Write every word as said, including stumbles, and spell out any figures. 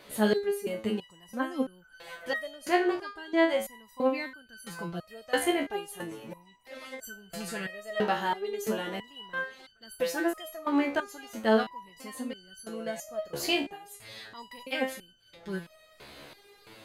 el presidente Nicolás Maduro, tras denunciar una campaña de xenofobia contra sus compatriotas en el país andino. Según funcionarios de la embajada venezolana en Lima, las personas que hasta el momento han solicitado acogerse a esa medida son unas cuatrocientas, aunque F